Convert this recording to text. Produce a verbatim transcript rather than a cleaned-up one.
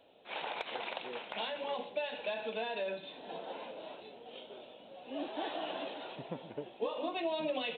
Time well spent, that's what that is. Well, moving along to my